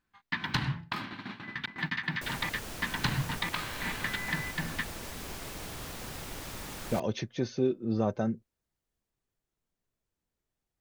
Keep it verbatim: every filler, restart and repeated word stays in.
Ya açıkçası zaten